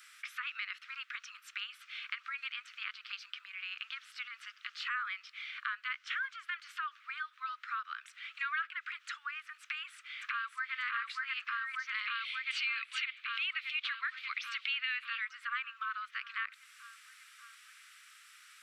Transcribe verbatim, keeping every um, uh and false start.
excitement of three D printing in space and bring it into the education community and give students a, a challenge um, that challenges them to solve real-world problems. You know, we're not going to print toys in space. Uh, we're going to actually encourage them uh, we're gonna, to, uh, to uh, be the future workforce, to be those that are designing models that can act.